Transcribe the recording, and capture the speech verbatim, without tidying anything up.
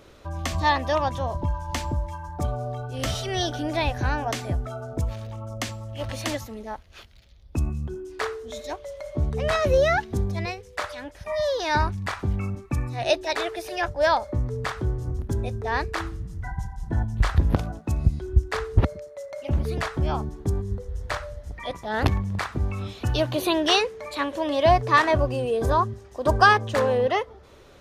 잘 안 들어가죠? 이 힘이 굉장히 강한 것 같아요. 이렇게 생겼습니다. 보시죠? 안녕하세요. 저는 장풍이에요. 자, 일단 이렇게 생겼고요. 일단 이렇게 생겼고요. 일단 이렇게 생긴 장풍이를 다음에 보기 위해서 구독과 좋아요를